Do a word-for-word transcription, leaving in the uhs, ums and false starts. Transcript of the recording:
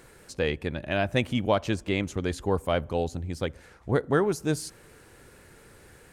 mistake. And, and I think he watches games where they score five goals, and he's like, where, where was this